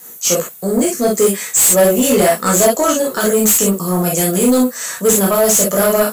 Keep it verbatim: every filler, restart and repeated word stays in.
щоб уникнути свавілля, а за кожним римським громадянином визнавалося право